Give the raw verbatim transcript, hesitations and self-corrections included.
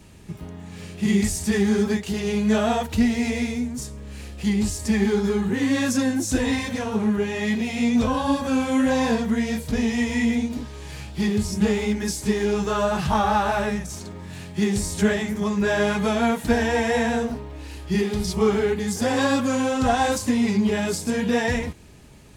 He's still the King of Kings. He's still the risen Savior, reigning over everything. His name is still the highest. His strength will never fail. His word is everlasting, yesterday,